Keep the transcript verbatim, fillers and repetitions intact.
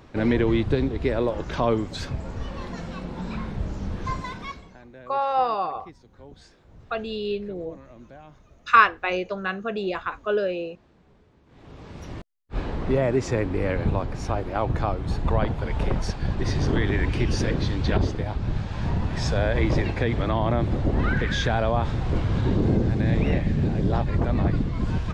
In the middle, you tend to get a lot of coves. And, uh, ก็พอดีหนูผ่านไปตรงนั้นพอดีอะค่ะก็เลย Yeah, this end area, like I say, the alcoves are great for the kids. This is really the kids section just now. It's uh, easy to keep an eye on them, a bit shallower, and uh, yeah, they love it, don't they?